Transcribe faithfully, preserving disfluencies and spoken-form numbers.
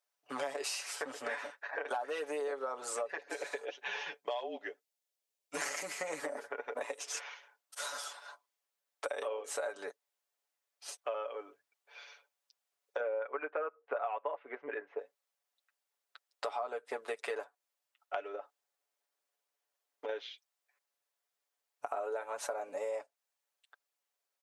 ماشي. العادية دي ايه بقى بالظبط؟ معوجة. ماشي. طيب سألني. اقول لك قول لي ثلاث اعضاء في جسم الانسان. طحال، الكبد، الكلى. قالوا ده. ماشي. اقول لك مثلا ايه،